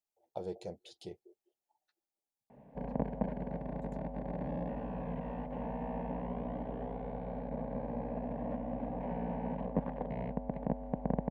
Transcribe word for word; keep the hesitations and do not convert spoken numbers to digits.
avec un piquet.